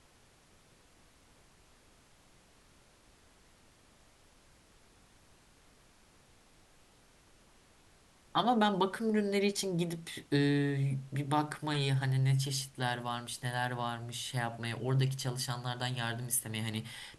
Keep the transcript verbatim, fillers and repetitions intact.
Ama ben bakım ürünleri için gidip e, bir bakmayı, hani ne çeşitler varmış, neler varmış, şey yapmayı, oradaki çalışanlardan yardım istemeyi, hani